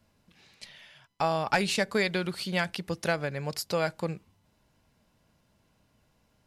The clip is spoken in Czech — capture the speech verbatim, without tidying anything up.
A, a již jako jednoduchý nějaký potraviny, moc to jako